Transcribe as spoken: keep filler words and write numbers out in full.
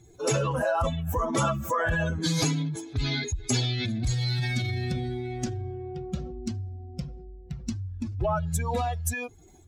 A little help from my friends. What do I do?